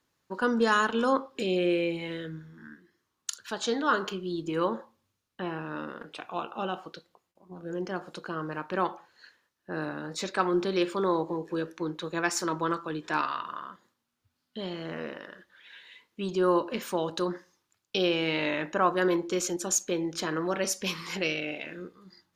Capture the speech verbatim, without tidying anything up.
cambiarlo e mm, facendo anche video, eh, cioè ho, ho la foto, ovviamente la fotocamera, però eh, cercavo un telefono con cui appunto che avesse una buona qualità eh, video e foto, e, però ovviamente senza spendere, cioè non vorrei spendere